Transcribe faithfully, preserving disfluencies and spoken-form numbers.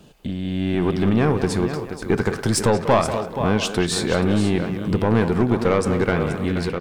И вот для меня вот эти вот, это как три столпа, знаешь, то есть они дополняют друг друга, это разные грани.